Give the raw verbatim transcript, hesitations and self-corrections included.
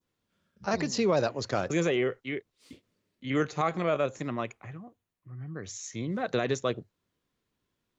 I could see why that was cut. I was gonna say you you you were talking about that scene. I'm like, I don't remember seeing that. Did I just like